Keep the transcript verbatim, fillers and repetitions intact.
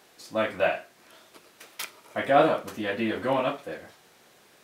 It's like that. I got up with the idea of going up there.